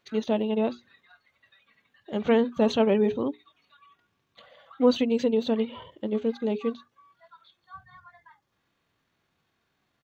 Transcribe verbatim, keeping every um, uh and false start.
new starting ideas. And friends, that's not very beautiful. Most readings and new starting and new friends collections.